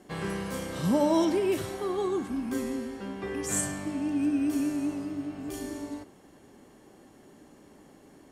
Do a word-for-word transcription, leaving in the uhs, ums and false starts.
Holy, holy is He.